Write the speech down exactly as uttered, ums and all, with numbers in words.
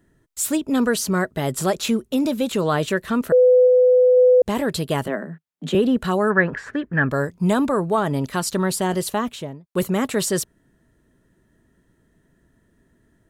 Sleep Number Smart Beds let you individualize your comfort better together. J D Power ranks Sleep Number number one in customer satisfaction with mattresses